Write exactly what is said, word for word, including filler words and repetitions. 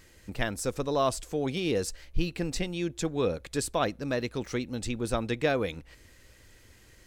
cancer for the last four years. He continued to work despite the medical treatment he was undergoing.